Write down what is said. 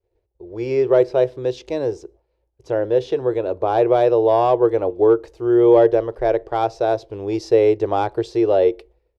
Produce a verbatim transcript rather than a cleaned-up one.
we, Rights Life in Michigan, is it's our mission. We're going to abide by the law. We're going to work through our democratic process. When we say democracy, like